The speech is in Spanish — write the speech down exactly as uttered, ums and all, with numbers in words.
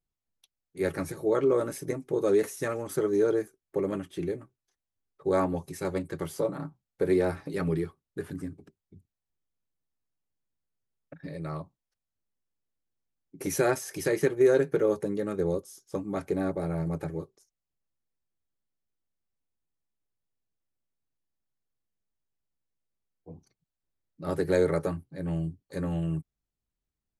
Y alcancé a jugarlo en ese tiempo, todavía existían algunos servidores, por lo menos chilenos. Jugábamos quizás veinte personas, pero ya, ya murió, definitivamente. Eh, no. Quizás, quizás hay servidores, pero están llenos de bots. Son más que nada para matar bots. No, teclado y ratón. En un, en un,